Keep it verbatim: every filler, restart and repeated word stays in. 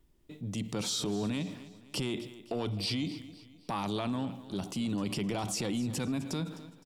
di persone che oggi parlano latino e che grazie a internet